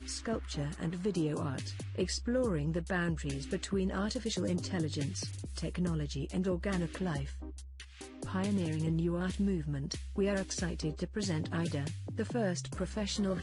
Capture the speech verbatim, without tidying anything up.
sculpture and video art, exploring the boundaries between artificial intelligence, technology and organic life. Pioneering a new art movement, we are excited to present Ida, the first professional